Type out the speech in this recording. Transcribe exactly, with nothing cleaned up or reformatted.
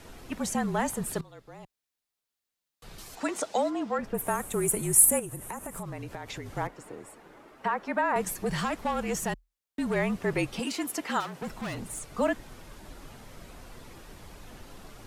fifty percent less than similar brands. Quince only works with factories that use safe and ethical manufacturing practices. Pack your bags with high-quality essentials you'll be wearing for vacations to come with Quince. Go to